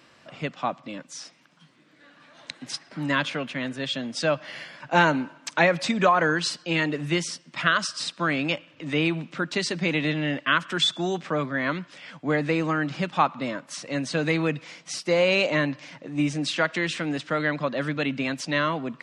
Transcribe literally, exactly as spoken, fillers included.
a hip-hop dance. It's natural transition. So um, I have two daughters, and this past spring, they participated in an after-school program where they learned hip-hop dance. And so they would stay, and these instructors from this program called Everybody Dance Now would